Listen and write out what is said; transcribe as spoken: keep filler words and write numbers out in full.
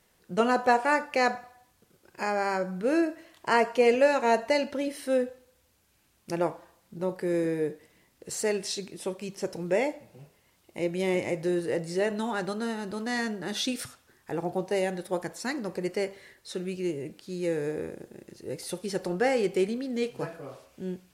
Dans la baraque à, à bœuf, à quelle heure a-t-elle pris feu? Alors, donc, euh, celle sur qui ça tombait, eh bien, elle, de, elle disait non, elle donnait, elle donnait un, un chiffre. Alors, on comptait un, deux, trois, quatre, cinq, donc elle était celui qui, euh, sur qui ça tombait, il était éliminé, quoi. D'accord. Mm.